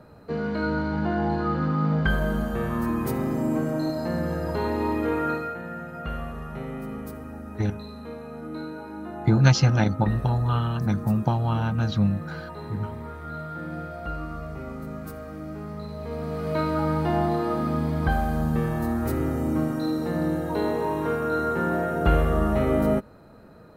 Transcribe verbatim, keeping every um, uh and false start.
对，比如那些奶黄包啊、奶黄包啊那种，对吧？